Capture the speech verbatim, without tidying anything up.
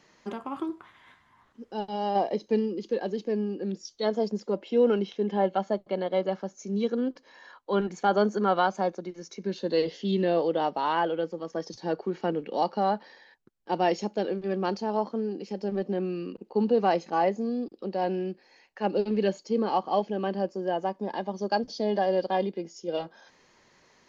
Unterbrochen? Äh, ich bin, ich bin, also ich bin im Sternzeichen Skorpion und ich finde halt Wasser generell sehr faszinierend. Und es war sonst immer, war es halt so dieses typische Delfine oder Wal oder sowas, was ich total cool fand und Orca. Aber ich habe dann irgendwie mit Manta-Rochen, ich hatte mit einem Kumpel, war ich reisen und dann kam irgendwie das Thema auch auf und er meinte halt so, ja, sag mir einfach so ganz schnell deine drei Lieblingstiere.